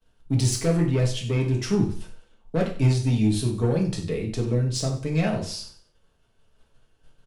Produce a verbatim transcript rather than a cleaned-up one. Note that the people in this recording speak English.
We discovered yesterday the truth. What is the use of going today to learn something else?